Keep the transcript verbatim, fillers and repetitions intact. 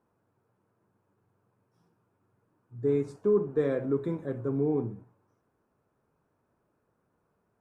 They stood there looking at the moon.